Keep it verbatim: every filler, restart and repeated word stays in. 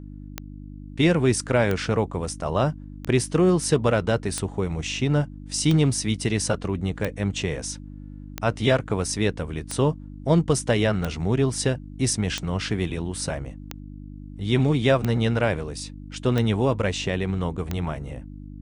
Первый с краю широкого стола пристроился бородатый сухой мужчина в синем свитере сотрудника эм че эс. От яркого света в лицо он постоянно жмурился и смешно шевелил усами. Ему явно не нравилось, что на него обращали много внимания.